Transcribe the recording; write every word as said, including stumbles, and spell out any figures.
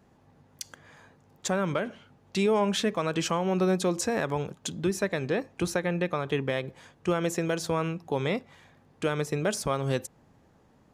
ছয় নম্বর, টিও অংশে কণাটি সমমন্দনে চলছে এবং দুই সেকেন্ডে টু সেকেন্ডে কণাটির bag two M S inverse one কমে two M S inverse one হয়েছে।